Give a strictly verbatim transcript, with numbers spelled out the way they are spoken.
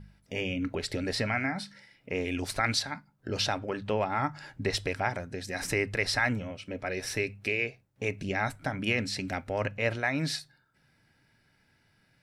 En cuestión de semanas, eh, Lufthansa los ha vuelto a despegar desde hace tres años. Me parece que Etihad también, Singapore Airlines